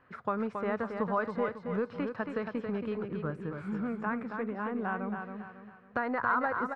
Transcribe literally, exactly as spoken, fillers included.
Ich freue mich sehr, dass du heute wirklich tatsächlich mir gegenüber sitzt. Danke für die Einladung. Deine Arbeit ist